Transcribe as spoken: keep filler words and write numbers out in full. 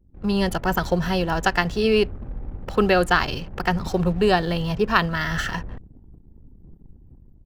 มีเงินจากประกันสังคมให้อยู่แล้วจากการที่คุณเบลจ่ายประกันสังคมทุกเดือนอะไรเงี้ยที่ผ่านมาค่ะ